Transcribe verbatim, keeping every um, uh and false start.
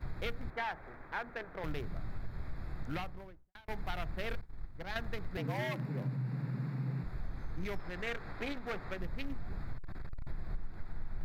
eficaces ante el problema, lo aprovecharon para hacer grandes negocios y obtener pingües beneficios.